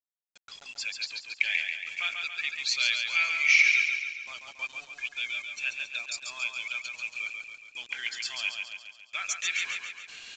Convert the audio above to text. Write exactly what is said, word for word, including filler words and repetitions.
context of the game. The fact that people say, well, you should have, like my Morecambe, they were down ten, then down to nine, they were down to nine for long periods of time. That's different